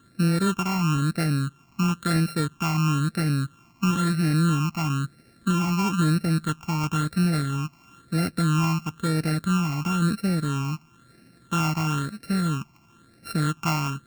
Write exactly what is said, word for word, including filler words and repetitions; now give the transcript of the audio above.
มีรูปร่างเหมือนกันมีการเสพตามเหมือนกันมีอาหารเหมือนกันมีอายุเหมือนกันกับเทวดาทั้งหลายและแต่งงานกับเทวดาทั้งหลายได้ไม่ใช่หรือปาราใช่เสกา